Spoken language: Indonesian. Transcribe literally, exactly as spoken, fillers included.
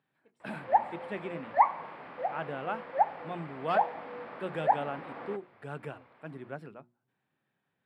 Tipsnya gini nih, adalah membuat kegagalan itu gagal, kan jadi berhasil toh.